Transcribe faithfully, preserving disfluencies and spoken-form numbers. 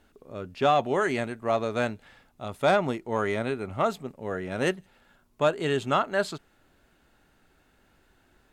uh, job-oriented rather than uh, family-oriented and husband-oriented, but it is not necessary.